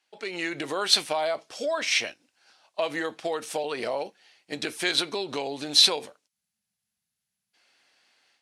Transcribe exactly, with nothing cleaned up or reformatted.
helping you diversify a portion of your portfolio into physical gold and silver.